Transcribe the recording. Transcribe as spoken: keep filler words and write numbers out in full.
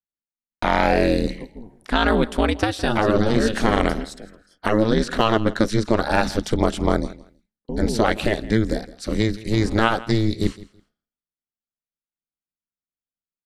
I Connor with twenty touchdowns. I released Connor. I released Connor because he's going to ask for too much money, Ooh, and so I can't do that. So he's he's not the. If,